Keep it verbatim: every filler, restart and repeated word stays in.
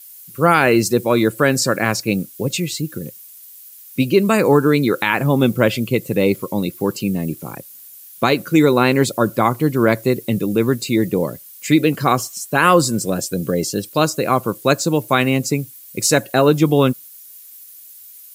surprised if all your friends start asking, what's your secret? Begin by ordering your at-home impression kit today for only fourteen ninety-five. Byte Clear aligners are doctor-directed and delivered to your door. Treatment costs thousands less than braces, plus they offer flexible financing, accept eligible and